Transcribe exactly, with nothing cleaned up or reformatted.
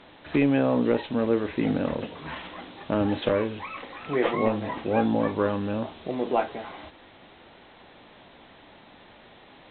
female, the rest of them are liver females. Um, sorry. We have one, one, one more brown male. One more black male.